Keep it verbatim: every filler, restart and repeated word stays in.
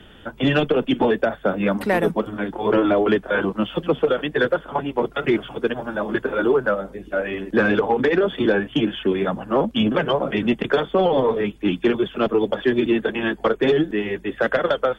tienen otro tipo de tasas, digamos, claro, que ponen el cobro en la boleta de luz. Nosotros solamente la tasa más importante que nosotros tenemos en la boleta de la luz es la, es la, de, la de los bomberos y la de Girsu, digamos, ¿no? Y bueno, en este caso, este, creo que es una preocupación que tiene también el cuartel de, de sacar la tasa